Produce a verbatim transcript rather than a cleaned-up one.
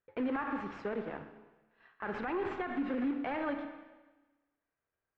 En die maakte zich zorgen. Haar zwangerschap die verliep eigenlijk